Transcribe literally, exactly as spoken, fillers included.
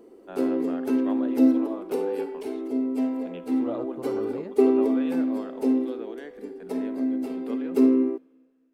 آه، ما كانش معاهم اي بطوله دوليه خالص. يعني البطوله ولا اول بطولة دولية؟ بطوله دوليه اه اول بطوله دوليه كانت اللي هي ما بين ايطاليا